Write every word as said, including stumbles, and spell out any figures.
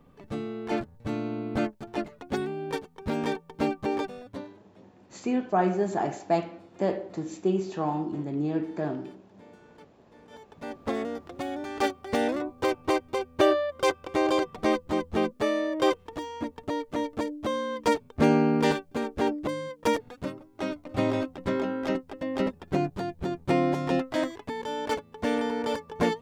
Steel prices are expected to stay strong in the near term.